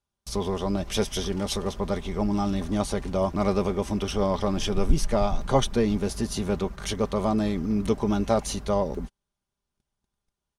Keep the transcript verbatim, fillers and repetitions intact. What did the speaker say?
Złożony przez Przedsiębiorstwo Gospodarki Komunalnej wniosek do Narodowego Funduszu Ochrony Środowiska. Koszty inwestycji według przygotowanej dokumentacji to